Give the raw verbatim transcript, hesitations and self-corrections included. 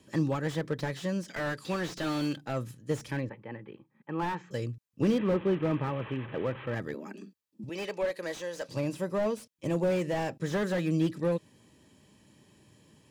and watershed protections are a cornerstone of this county's identity. And lastly, we need locally grown policies that work for everyone. We need a Board of Commissioners that plans for growth in a way that preserves our unique rural